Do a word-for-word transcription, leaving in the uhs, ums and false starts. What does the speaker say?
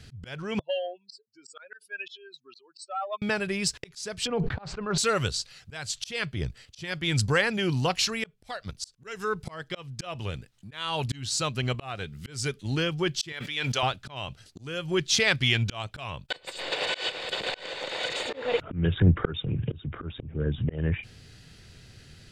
Bedroom homes, designer finishes, resort-style amenities, exceptional customer service. That's Champion. Champion's brand new luxury apartments. River Park of Dublin. Now do something about it. Visit live with champion dot com. live with champion dot com. A missing person is a person who has vanished.